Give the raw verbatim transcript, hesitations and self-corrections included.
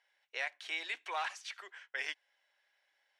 é aquele plástico...